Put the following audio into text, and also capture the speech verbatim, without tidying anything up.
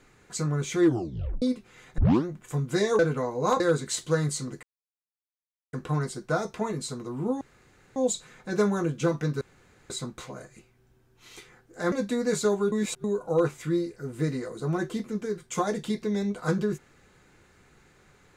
So I'm going to show you what we need, and from there, set it all up. There's explain some of the components at that point and some of the rules, and then we're going to jump into some play. I'm going to do this over two or three videos. I'm going to keep them to try to keep them in under